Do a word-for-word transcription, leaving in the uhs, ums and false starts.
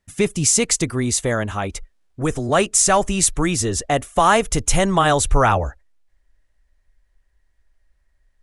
fifty-six degrees Fahrenheit, with light southeast breezes at five to ten miles per hour.